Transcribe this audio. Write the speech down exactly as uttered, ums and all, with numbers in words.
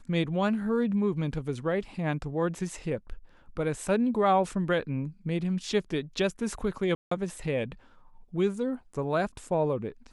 made one hurried movement of his right hand towards his hip, but a sudden growl from Breton made him shift it just as quickly above his head, whither the left followed it.